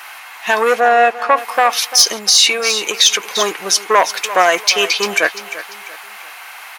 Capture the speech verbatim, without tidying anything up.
However, Cockcroft's ensuing extra point was blocked by Ted Hendrick.